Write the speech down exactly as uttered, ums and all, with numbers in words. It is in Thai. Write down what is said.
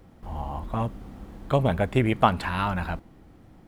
อ๋อก็ก็เหมือนกับที่วิปตอนเช้านะครับ